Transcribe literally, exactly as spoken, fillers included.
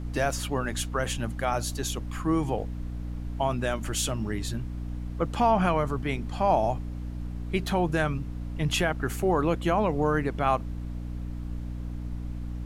deaths were an expression of God's disapproval on them for some reason. But Paul, however, being Paul, he told them in chapter four, look, y'all are worried about